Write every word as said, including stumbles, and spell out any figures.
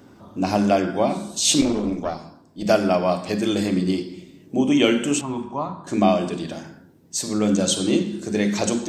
나할랄과 시므론과 이달라와 베들레헴이니 모두 열두 성읍과 그 마을들이라. 스불론 자손이 그들의 가족들